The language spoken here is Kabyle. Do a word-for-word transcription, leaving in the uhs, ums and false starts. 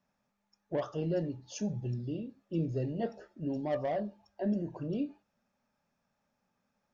Waqila nettu belli imdanen akk n umaḍal am nekni.